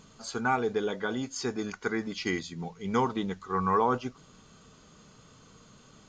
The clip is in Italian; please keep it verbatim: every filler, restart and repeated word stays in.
Nazionale della Galizia ed il tredicesimo, in ordine cronologico,